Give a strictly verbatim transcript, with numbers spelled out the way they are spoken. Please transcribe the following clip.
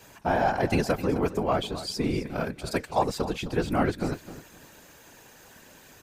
I, I think it's definitely worth the watch to see uh, just like all the stuff that she did as an artist, because